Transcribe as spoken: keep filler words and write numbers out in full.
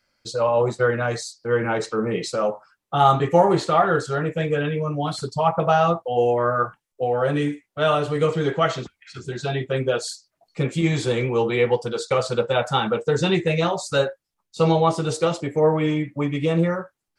So always very nice, very nice for me. So um, before we start, is there anything that anyone wants to talk about or or any, well, as we go through the questions, if there's anything that's confusing, we'll be able to discuss it at that time. But if there's anything else that someone wants to discuss before we, we begin here,